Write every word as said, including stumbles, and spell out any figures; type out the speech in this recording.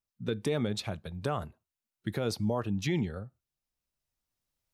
the damage had been done, because Martin Junior